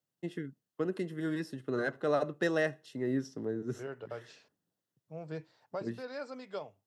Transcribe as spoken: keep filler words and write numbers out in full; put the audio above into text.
A gente, quando que a gente viu isso? Tipo, na época lá do Pelé tinha isso, mas Verdade. Vamos ver. Mas hoje... beleza, amigão.